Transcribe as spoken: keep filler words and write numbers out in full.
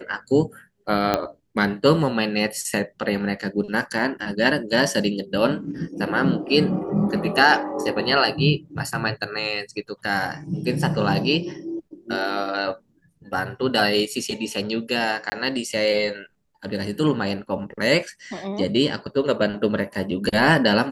aku uh, bantu memanage server yang mereka gunakan agar nggak sering ngedown, sama mungkin ketika servernya lagi masa maintenance gitu Kak. Mungkin satu lagi uh, bantu dari sisi desain juga, karena desain aplikasi itu lumayan kompleks. Mm-hmm. Jadi aku tuh ngebantu mereka juga dalam